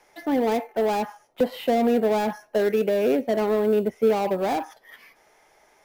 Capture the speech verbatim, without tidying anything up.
personally like the last, just show me the last thirty days. I don't really need to see all the rest.